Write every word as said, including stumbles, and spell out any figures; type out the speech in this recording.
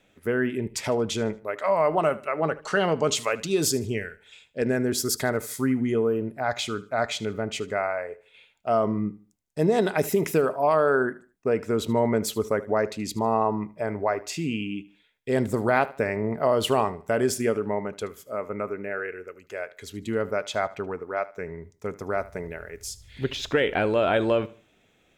very intelligent, like, oh, I want to I want to cram a bunch of ideas in here. And then there's this kind of freewheeling action action adventure guy. Um, and then I think there are like those moments with like Y T's mom and Y T and the rat thing. Oh, I was wrong. That is the other moment of of another narrator that we get, because we do have that chapter where the rat thing the, the rat thing narrates, which is great. I love I love